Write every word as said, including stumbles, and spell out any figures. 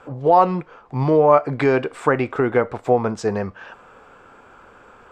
one more good Freddy Krueger performance in him.